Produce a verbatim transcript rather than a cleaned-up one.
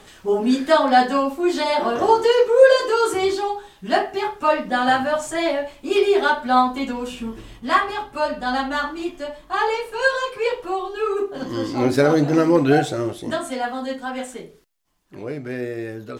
Au mi-temps, la do fougère, au debout, la do zéjon. Le père Paul dans la versaille, il ira planter d'eau chou. La mère Paul dans la marmite, allez fera cuire pour nous. C'est la vendeuse, ça aussi. Non, c'est la vendeuse traversée. Oui, mais...